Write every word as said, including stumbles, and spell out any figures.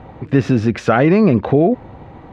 This is exciting and cool.